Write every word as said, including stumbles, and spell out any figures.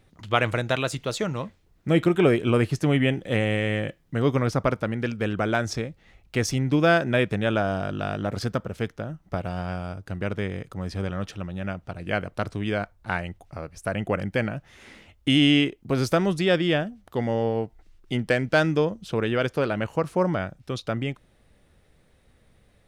para enfrentar la situación, ¿no? No, y creo que lo, lo dijiste muy bien. Eh, me voy con esa parte también del, del balance, que sin duda nadie tenía la, la, la receta perfecta para cambiar de, como decía, de la noche a la mañana para ya adaptar tu vida a, en, a estar en cuarentena. Y pues estamos día a día como intentando sobrellevar esto de la mejor forma. Entonces también